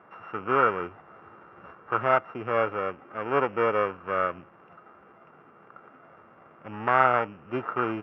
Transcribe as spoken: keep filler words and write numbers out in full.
severely. Perhaps he has a, a little bit of um, a mild decrease